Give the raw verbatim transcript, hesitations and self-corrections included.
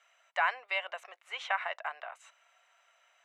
Dann wäre das mit Sicherheit anders.